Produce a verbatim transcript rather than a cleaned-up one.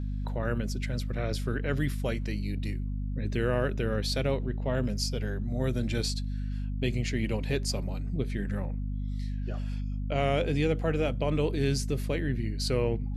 requirements that transport has for every flight that you do, right? There are there are set out requirements that are more than just making sure you don't hit someone with your drone. Yeah. Uh, the other part of that bundle is the flight review. So